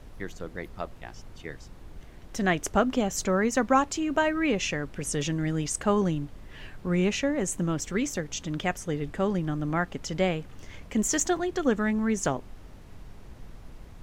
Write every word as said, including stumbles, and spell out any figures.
Here's to a great pubcast. Cheers. Tonight's pubcast stories are brought to you by ReaShure Precision-Release Choline. ReaShure is the most researched encapsulated choline on the market today, consistently delivering results.